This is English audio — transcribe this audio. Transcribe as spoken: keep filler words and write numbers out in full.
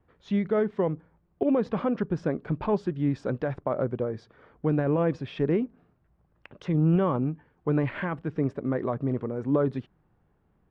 So you go from almost one hundred percent compulsive use and death by overdose when their lives are shitty, to none when they have the things that make life meaningful. Now, there's loads of